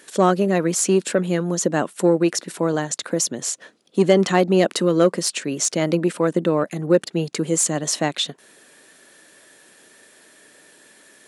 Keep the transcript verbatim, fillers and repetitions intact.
flogging I received from him was about four weeks before last Christmas. He then tied me up to a locust tree standing before the door and whipped me to his satisfaction.